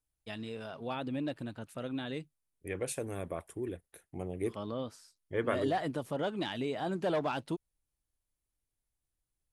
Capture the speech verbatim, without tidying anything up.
يعني وعد منك انك هتفرجني عليه. يا باشا انا هبعتهولك، ما انا جبت. خلاص. عيب لا, عليك. لا انت فرجني عليه، انا انت لو بعته